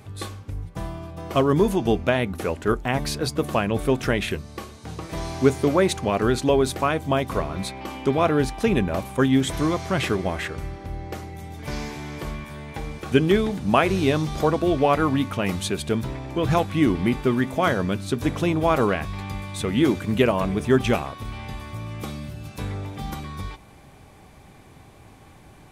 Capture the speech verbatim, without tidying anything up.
A removable bag filter acts as the final filtration. With the wastewater as low as five microns, the water is clean enough for use through a pressure washer. The new Mighty M Portable Water Reclaim System will help you meet the requirements of the Clean Water Act, so you can get on with your job.